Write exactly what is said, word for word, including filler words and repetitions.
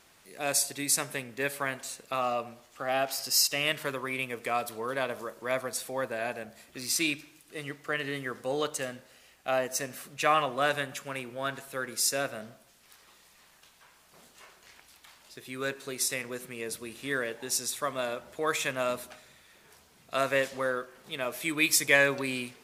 us to do something different, um, perhaps to stand for the reading of God's Word out of re- reverence for that. And as you see in your, printed in your bulletin, uh, it's in John eleven, twenty-one to thirty-seven. So if you would, please stand with me as we hear it. This is from a portion of, of it where, you know, a few weeks ago we